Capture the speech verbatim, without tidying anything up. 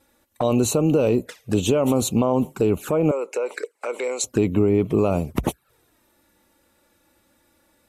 On the same day, the Germans mount their final attack against the Grebbe Line.